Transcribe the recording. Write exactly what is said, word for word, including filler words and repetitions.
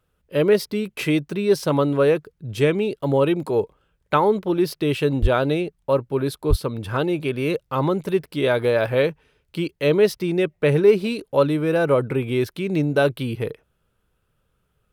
MST क्षेत्रीय समन्वयक Jamie Amorim को टाउन पुलिस स्टेशन जाने और पुलिस को समझाने के लिए आमंत्रित किया गया है कि एमएसटी ने पहले ही ओलिवेरा रोड्रीगेज़ की निंदा की है।